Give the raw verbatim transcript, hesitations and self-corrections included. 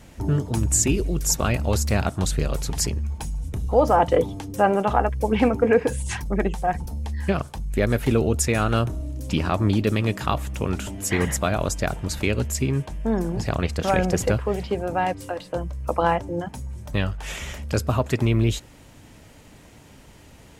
um C O zwei aus der Atmosphäre zu ziehen. Großartig. Dann sind doch alle Probleme gelöst, würde ich sagen. Ja, wir haben ja viele Ozeane, die haben jede Menge Kraft und C O zwei aus der Atmosphäre ziehen. Mhm. Ist ja auch nicht das Schlechteste. Ein bisschen positive Vibes heute verbreiten, ne? Ja, das behauptet nämlich